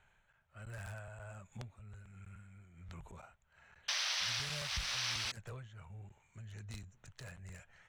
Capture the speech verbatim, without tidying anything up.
معناها ممكن ندركوها. بداية أتوجه من جديد بالتهنئة